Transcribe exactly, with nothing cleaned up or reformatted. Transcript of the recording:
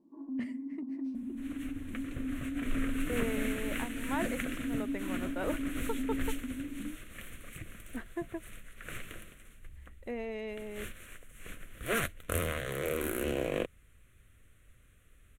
Eh, animal, eso sí no lo tengo anotado. eh...